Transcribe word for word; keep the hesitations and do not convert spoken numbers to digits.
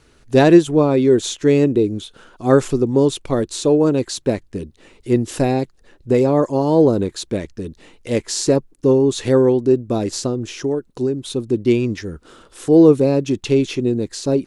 That is why your strandings are for the most part so unexpected. In fact, they are all unexpected, except those heralded by some short glimpse of the danger, full of agitation and excitement